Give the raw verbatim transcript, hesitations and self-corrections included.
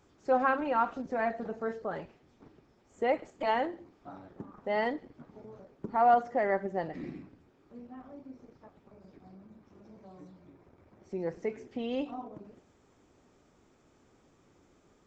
So how many options do I have for the first blank? Six, then? Five. Then? How else could I represent it? So you go six p.